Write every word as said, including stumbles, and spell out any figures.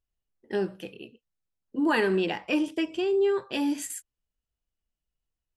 Ok. Bueno, mira, el tequeño es